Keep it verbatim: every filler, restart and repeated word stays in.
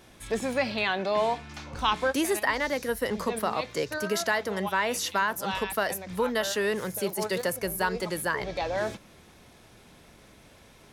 Dies ist einer der Griffe in Kupferoptik. Die Gestaltung in Weiß, Schwarz und Kupfer ist wunderschön und zieht sich durch das gesamte Design.